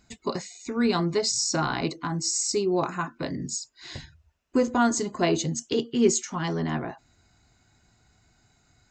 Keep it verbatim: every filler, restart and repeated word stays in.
put a three on this side and see what happens. With balancing equations, it is trial and error.